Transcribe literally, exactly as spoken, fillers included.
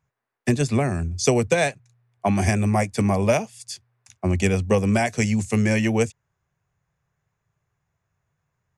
and just learn. So with that, I'm going to hand the mic to my left. I'm going to get us Brother Mac, who you familiar with.